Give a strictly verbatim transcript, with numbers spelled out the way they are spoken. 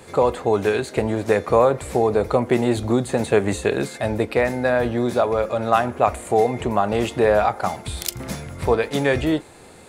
Cardholders can use their card for the company's goods and services, and they can uh, use our online platform to manage their accounts. For the Inergy,